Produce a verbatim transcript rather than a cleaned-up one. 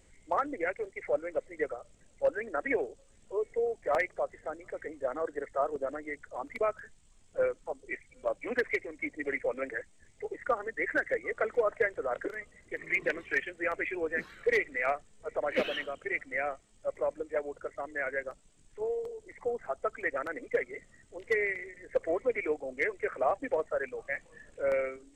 मान लिया कि उनकी फॉलोइंग अपनी जगह, फॉलोइंग ना भी हो तो, तो क्या एक पाकिस्तानी का कहीं जाना और गिरफ्तार हो जाना ये एक आम सी बात है। अब इस बावजूद इसके कि उनकी इतनी बड़ी फॉलोइंग है तो इसका हमें देखना चाहिए। कल को आप क्या इंतजार कर रहे हैं कि स्ट्रीट डेमोन्स्ट्रेशन यहाँ पे शुरू हो जाए, फिर एक नया तमाशा बनेगा, फिर एक नया प्रॉब्लम या वोट कर सामने आ जाएगा। तो इसको उस हद तक ले जाना नहीं चाहिए। उनके सपोर्ट में भी लोग होंगे, उनके खिलाफ भी बहुत सारे लोग हैं।